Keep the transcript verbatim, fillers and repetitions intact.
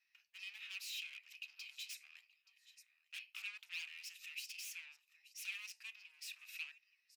when in a house shared with a contentious woman. Like cold water is a thirsty soul, Sarah's good news from afar